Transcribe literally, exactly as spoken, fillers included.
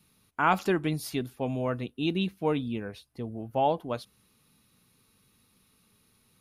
After being sealed for more than eighty-four years, the vault was